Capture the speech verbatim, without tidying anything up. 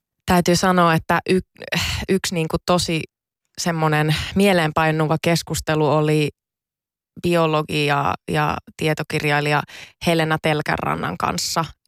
täytyy sanoa, että y, yksi niin kuin tosi semmoinen mieleenpainuva keskustelu oli biologi ja, ja tietokirjailija Helena Telkänrannan kanssa,